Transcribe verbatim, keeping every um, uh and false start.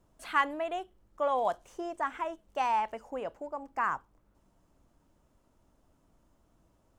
ฉันไม่ได้โกรธที่จะให้แกไปคุยกับผู้กำกับ